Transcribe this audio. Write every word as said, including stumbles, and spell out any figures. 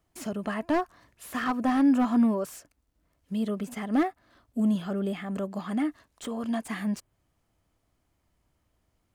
मानिसहरूबाट सावधान रहनुहोस्। मेरो विचारमा उनीहरूले हाम्रो गहना चोर्न चाहन्छन्।